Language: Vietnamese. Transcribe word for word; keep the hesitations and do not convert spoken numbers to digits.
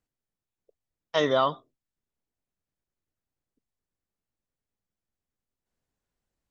Hay vậy không?